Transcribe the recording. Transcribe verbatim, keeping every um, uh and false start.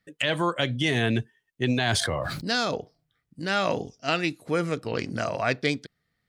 ever again in NASCAR? No, no, unequivocally no. I think